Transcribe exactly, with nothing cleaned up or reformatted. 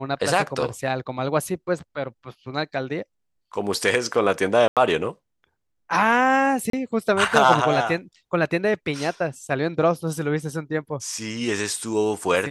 una plaza Exacto, comercial, como algo así, pues, pero pues una alcaldía. como ustedes con la tienda de Mario, ¿no? Ah, sí, justamente, o como con la tienda, con la tienda de piñatas, salió en Dross, no sé si lo viste hace un tiempo. Sí, ese estuvo Sí,